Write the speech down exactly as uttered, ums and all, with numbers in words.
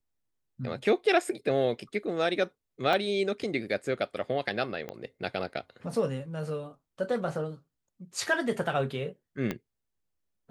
でも強キャラすぎても結局周りが、周りの筋力が強かったらほんわかになんないもんね。なかなか。まあそうね。なそう。例えばその、力で戦う系うん。